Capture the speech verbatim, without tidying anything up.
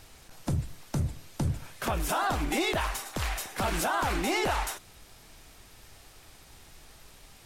감사합니다. 감사합니다.